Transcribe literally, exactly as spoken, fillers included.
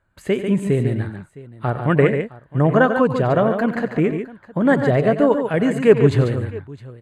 ᱥᱮᱡ ᱤᱧ ᱥᱮᱱ ᱮᱱᱟ ᱟᱨ ᱚᱸᱰᱮ ᱱᱚᱝᱨᱟ ᱠᱚ ᱡᱟᱣᱨᱟ ᱟᱠᱟᱱ ᱠᱷᱟᱹᱛᱤᱨ ᱚᱱᱟ ᱡᱟᱭᱜᱟ ᱫᱚ ᱟᱹᱲᱤᱥ ᱜᱮ ᱵᱩᱡᱷᱟᱹᱣ ᱮᱱᱟ ᱾